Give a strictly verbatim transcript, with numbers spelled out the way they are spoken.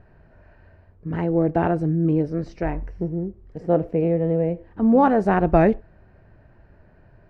My word, that is amazing strength. Mm-hmm. It's not a failure in any way. And what is that about?